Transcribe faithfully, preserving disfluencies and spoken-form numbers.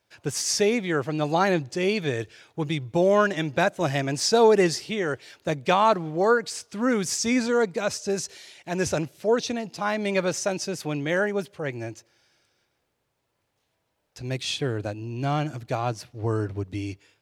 The Savior from the line of David would be born in Bethlehem. And so it is here that God works through Caesar Augustus and this unfortunate timing of a census when Mary was pregnant to make sure that none of God's word would be